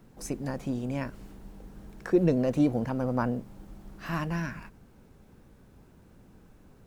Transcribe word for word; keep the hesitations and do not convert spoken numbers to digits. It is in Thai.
สิบนาทีเนี่ยคือหนึ่งนาทีผมทำไปประมาณห้าหน้า